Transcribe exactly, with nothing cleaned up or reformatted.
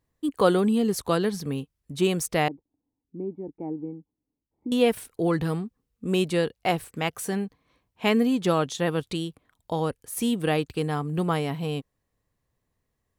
Colonial scholars میں James Tod, major کالوin، C F اولڈہم، major F میکسن، Henry George ریورٹی اور save right کے نام نمایاں ہیں۔